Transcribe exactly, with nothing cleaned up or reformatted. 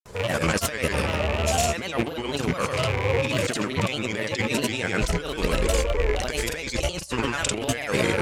and must fail. Men are willing to work, even to regain their dignity and privilege, but they face insurmountable barriers.